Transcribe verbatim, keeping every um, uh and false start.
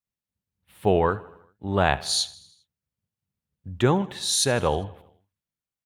For less. Don't settle